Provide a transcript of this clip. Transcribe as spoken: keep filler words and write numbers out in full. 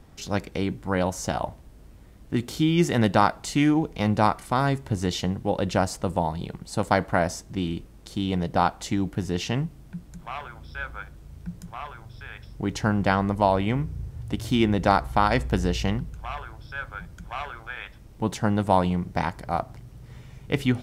like a braille cell. The keys in the dot two and dot five position will adjust the volume. So if I press the key in the dot two position, volume seven, volume six, we turn down the volume. The key in the dot five position, volume seven, volume eight, will turn the volume back up. If you